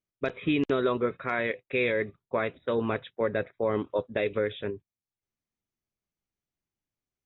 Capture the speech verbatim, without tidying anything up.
but he no longer car- cared quite so much for that form of diversion.